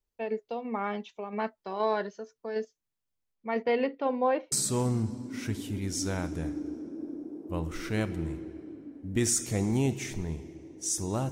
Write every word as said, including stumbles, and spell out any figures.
pra ele tomar, anti-inflamatório, essas coisas. Mas ele tomou e... Сон Шахерезада. Волшебный, бесконечный, сладкий.